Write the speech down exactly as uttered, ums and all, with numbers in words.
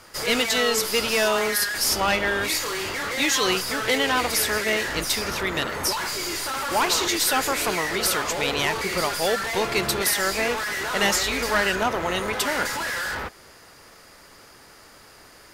Images, videos, sliders. Usually, you're in and out of a survey in two to three minutes. Why should you suffer from a research maniac who put a whole book into a survey and asked you to write another one in return?